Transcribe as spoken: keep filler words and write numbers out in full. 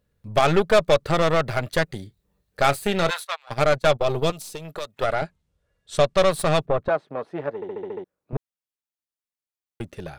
ବାଲୁକା ପଥରର ଢାଞ୍ଚାଟି କାଶୀ ନରେଶ ମହାରାଜା ବଲୱନ୍ତ ସିଂଙ୍କ ଦ୍ୱାରା ସତର ଶହ ପଚାଶ ମସିହାରେ ହୋଇଥିଲା।